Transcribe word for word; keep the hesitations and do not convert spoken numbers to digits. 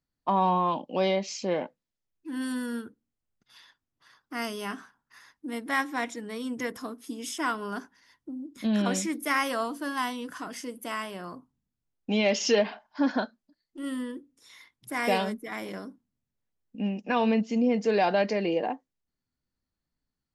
嗯，我也是。嗯，哎呀，没办法，只能硬着头皮上了。嗯，考嗯，试加油，芬兰语考试加油。你也是。嗯，加油行，加油。嗯，那我们今天就聊到这里了。